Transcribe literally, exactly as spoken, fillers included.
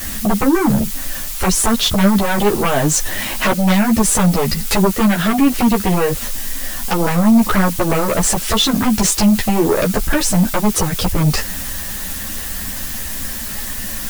The balloon, for such no doubt it was, had now descended to within a hundred feet of the earth, allowing the crowd below a sufficiently distinct view of the person of its occupant.